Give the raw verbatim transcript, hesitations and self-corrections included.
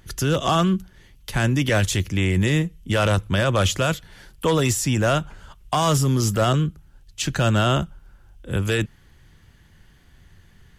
çıktığı an kendi gerçekliğini yaratmaya başlar. Dolayısıyla ağzımızdan çıkana ve